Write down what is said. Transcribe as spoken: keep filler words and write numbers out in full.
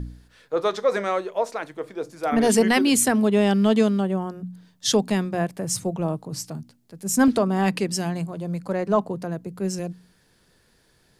Tehát csak azért, mert hogy azt látjuk a Fidesz tizenhárom... Mert ezért nem hiszem, hogy olyan nagyon-nagyon sok embert ez foglalkoztat. Tehát ezt nem tudom elképzelni, hogy amikor egy lakótelepi közért